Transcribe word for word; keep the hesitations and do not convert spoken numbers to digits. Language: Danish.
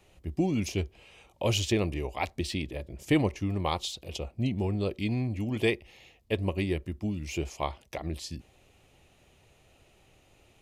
bebudelse, også selvom det jo ret beset er den femogtyvende marts, altså ni måneder inden juledag, at Maria bebudelse fra gammel tid.